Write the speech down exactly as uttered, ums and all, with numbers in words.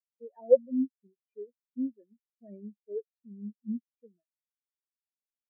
The album features Stevens playing fourteen instruments.